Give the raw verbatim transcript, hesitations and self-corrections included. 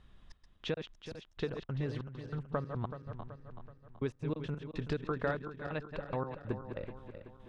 Just stood on his return from the month, with the illusion to disregard the honest hour of the day.